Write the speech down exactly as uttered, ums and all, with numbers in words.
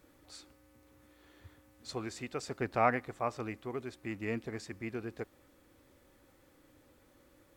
Solicito ao secretário que faça a leitura do expediente recebido de